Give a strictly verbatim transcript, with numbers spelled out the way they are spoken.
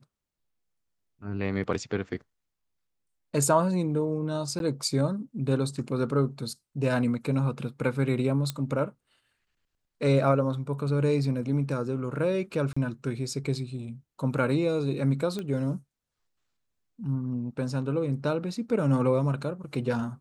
Vale, me parece perfecto. Estamos haciendo una selección de los tipos de productos de anime que nosotros preferiríamos comprar. Eh, hablamos un poco sobre ediciones limitadas de Blu-ray, que al final tú dijiste que sí comprarías. En mi caso, yo no. Mm, pensándolo bien, tal vez sí, pero no lo voy a marcar porque ya